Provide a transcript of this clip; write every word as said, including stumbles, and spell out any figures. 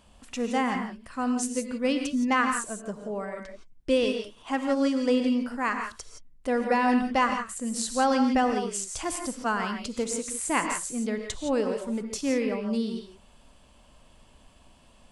After them comes the great mass of the horde, big, heavily laden craft, their round backs and swelling bellies testifying to their success in their toil for material need.